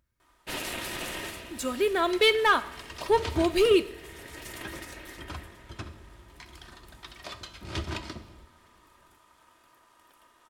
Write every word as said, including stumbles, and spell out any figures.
জলে নামবেন না, খুব গভীর।